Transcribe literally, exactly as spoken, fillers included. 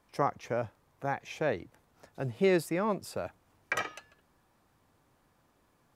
structure that shape? And here's the answer.